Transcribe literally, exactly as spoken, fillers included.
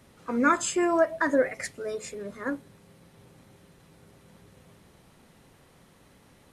I'm not sure what other explanation we have.